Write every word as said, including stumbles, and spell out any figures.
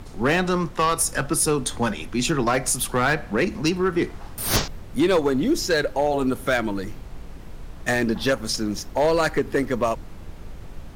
Random Thoughts episode twenty. Be sure to like, subscribe, rate, and leave a review. You know, when you said All in the Family and the Jeffersons, all I could think about